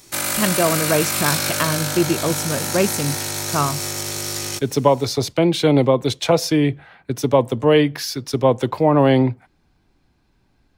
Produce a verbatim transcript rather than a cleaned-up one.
can go on a racetrack and be the ultimate racing car. It's about the suspension, about the chassis, it's about the brakes, it's about the cornering.